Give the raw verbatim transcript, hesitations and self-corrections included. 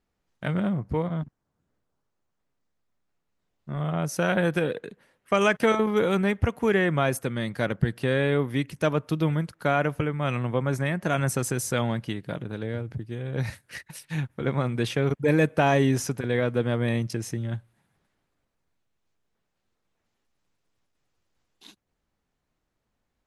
É mesmo, pô. Nossa, é, te- falar que eu, eu nem procurei mais também, cara, porque eu vi que tava tudo muito caro. Eu falei, mano, não vou mais nem entrar nessa sessão aqui, cara, tá ligado? Porque. Falei, mano, deixa eu deletar isso, tá ligado? Da minha mente, assim, ó.